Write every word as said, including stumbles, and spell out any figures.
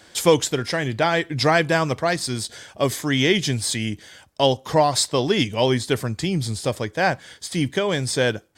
folks that are trying to die, drive down the prices of free agency across the league, all these different teams and stuff like that. Steve Cohen said,